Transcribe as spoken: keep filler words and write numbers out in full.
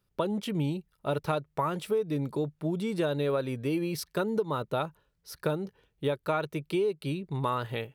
पंचमी अर्थात् पांचवें दिन को पूजी जाने वाली देवी स्कंदमाता, स्कंद या कार्तिकेय की माँ हैं।